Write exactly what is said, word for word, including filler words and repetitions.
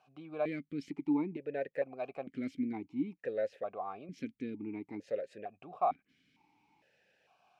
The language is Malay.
Di wilayah persekutuan dibenarkan mengadakan kelas mengaji, kelas fardu ain serta menunaikan solat sunat duha.